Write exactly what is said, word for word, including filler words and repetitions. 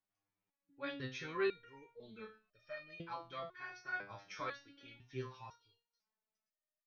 When the children grew older, the family outdoor pastime of choice became field hockey.